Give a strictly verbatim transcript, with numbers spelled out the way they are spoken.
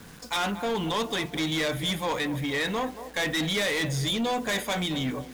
Ankaŭ notoj pri lia vivo en Vieno kaj de lia edzino kaj familio.